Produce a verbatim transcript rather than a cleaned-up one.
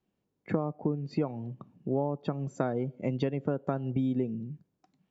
Chua Koon Siong Wong Chong Sai and Jennifer Tan Bee Leng